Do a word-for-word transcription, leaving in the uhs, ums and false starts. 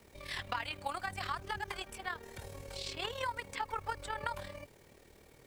বাড়ির কোনো কাজে হাত লাগাতে দিচ্ছে না, সেই অমিত ঠাকুরপোর জন্য